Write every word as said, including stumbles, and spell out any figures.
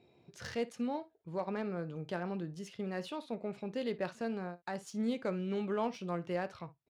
Traitement, voire même, heu, donc carrément de discrimination sont confrontées les personnes, heu, assignées comme non blanches dans le théâtre?